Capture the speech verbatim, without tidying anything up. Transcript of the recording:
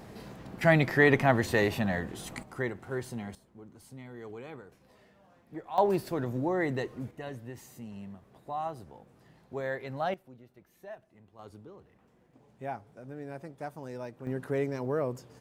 trying to create a conversation or just create a person or a scenario, whatever, you're always sort of worried that does this seem plausible? Where in life we just accept implausibility. Yeah, I mean, I think definitely like when you're creating that world,